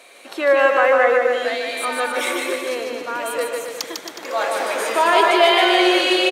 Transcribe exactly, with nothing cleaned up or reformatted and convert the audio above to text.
Akira by Riley. I'll never see you again. Bye. Bye, Jenny.